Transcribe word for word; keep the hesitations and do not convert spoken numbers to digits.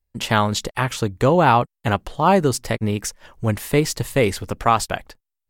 challenge to actually go out and apply those techniques when face-to-face with a prospect.